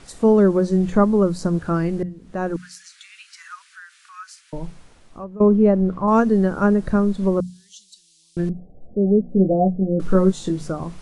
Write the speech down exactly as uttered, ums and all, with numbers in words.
Fuller was in trouble of some kind, and that it was his duty to help her if possible. Although he had an odd and unaccountable aversion to the woman, for which he had often reproached himself.